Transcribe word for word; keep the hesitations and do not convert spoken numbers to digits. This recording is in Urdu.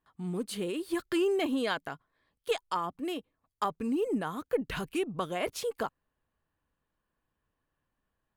مجھے یقین نہیں آتا کہ آپ نے اپنی ناک ڈھکے بغیر چھینکا۔